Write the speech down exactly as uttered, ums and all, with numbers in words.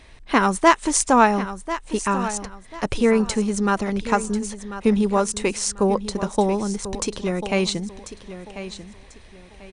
"How's that for style?" he asked, appearing to his mother and cousins, whom he was to escort to the hall on this particular occasion.